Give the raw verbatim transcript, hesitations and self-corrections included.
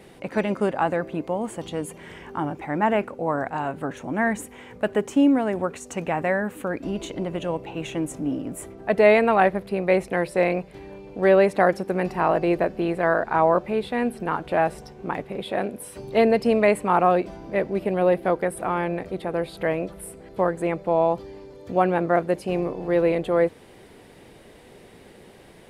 It could include other people, such as um, a paramedic or a virtual nurse, but the team really works together for each individual patient's needs. A day in the life of team-based nursing really starts with the mentality that these are our patients, not just my patients. In the team-based model, it, we can really focus on each other's strengths. For example, one member of the team really enjoys